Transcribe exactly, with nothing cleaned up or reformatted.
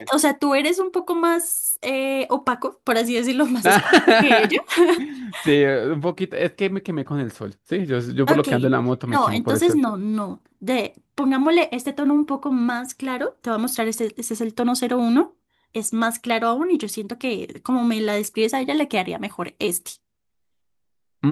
O sea, tú eres un poco más eh, opaco, por así decirlo, más oscuro que ella. Sí, eh, un poquito. Es que me quemé con el sol. Sí, yo, yo por lo Ok, que ando en la moto me no, quemo por el entonces sol. no, no. De, pongámosle este tono un poco más claro. Te voy a mostrar, este, este es el tono cero uno. Es más claro aún y yo siento que como me la describes a ella le quedaría mejor este.